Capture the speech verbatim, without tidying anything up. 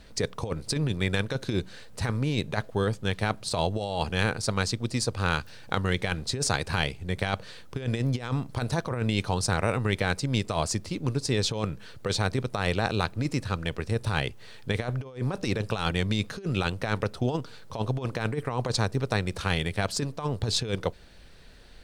เจ็ดคนซึ่งหนึ่งในนั้นก็คือแทมมี่ดักเวิร์ธนะครับสวนะฮะสมาชิกวุฒิสภาอเมริกันเชื้อสายไทยนะครับเพื่อเน้นย้ำพันธกรณีของสหรัฐอเมริกาที่มีต่อสิทธิมนุษยชนประชาธิปไตยและหลักนิติธรรมในประเทศไทยนะครับโดยมติดังกล่าวเนี่ยมีขึ้นหลังการประท้วงของกระบวนการเรียกร้องประชาธิปไตยในไทยนะครับซึ่งต้องเผชิญกับ